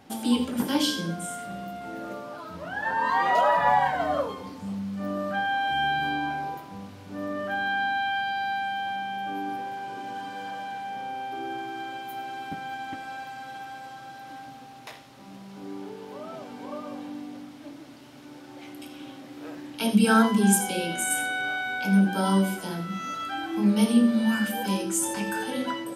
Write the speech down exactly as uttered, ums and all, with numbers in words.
Few professions. And beyond these figs, and above them, were many more figs I couldn't